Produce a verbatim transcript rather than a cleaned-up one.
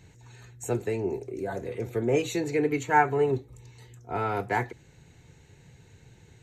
Something, either information is going to be traveling uh, back